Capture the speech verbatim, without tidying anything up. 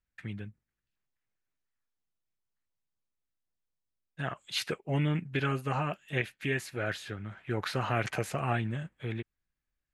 miydin? Ya işte onun biraz daha F P S versiyonu. Yoksa haritası aynı. Öyle